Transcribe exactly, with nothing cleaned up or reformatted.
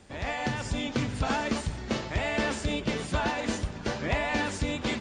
É assim que faz, é assim que faz, é assim que